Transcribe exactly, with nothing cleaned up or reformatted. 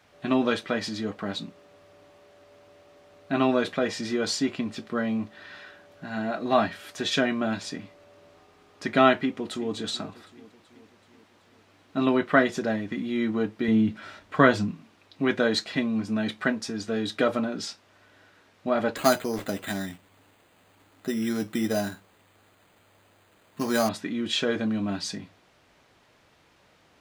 in all those places you are present. In all those places you are seeking to bring uh, life, to show mercy, to guide people towards yourself. And Lord, we pray today that you would be present with those kings and those princes, those governors, whatever titles they carry, that you would be there. Lord, we ask that you would show them your mercy.